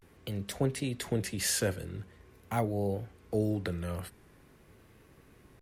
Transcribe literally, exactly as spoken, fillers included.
In twenty twenty-seven, I will old enough